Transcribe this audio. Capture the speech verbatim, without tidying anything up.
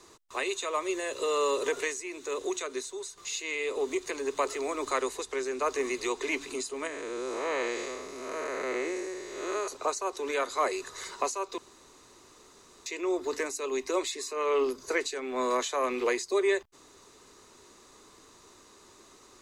Aici, la mine, reprezint Ucea de Sus și obiectele de patrimoniu care au fost prezentate în videoclip, instrumente a satului arhaic, a satului, și nu putem să-l uităm și să-l trecem așa la istorie.